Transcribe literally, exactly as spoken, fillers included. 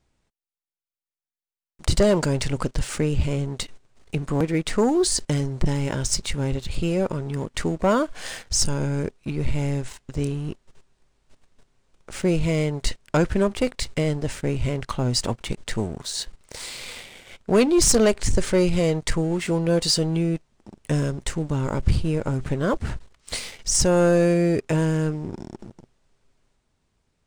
Today I'm going to look at the freehand embroidery tools, and they are situated here on your toolbar. So you have the freehand open object and the freehand closed object tools. When you select the freehand tools, you'll notice a new um, toolbar up here open up. So um,